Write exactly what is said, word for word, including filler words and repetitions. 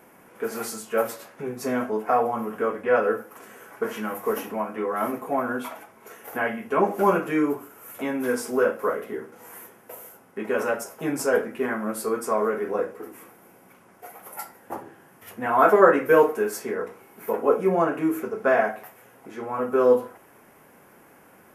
because this is just an example of how one would go together. But you know, of course, you'd want to do around the corners. Now you don't want to do in this lip right here, because that's inside the camera, so it's already light proof. Now I've already built this here, but what you want to do for the back is you want to build